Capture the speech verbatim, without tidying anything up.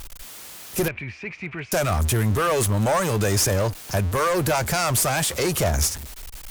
Get up to sixty percent off during Burrow's Memorial Day sale at burrow dot com slash A cast.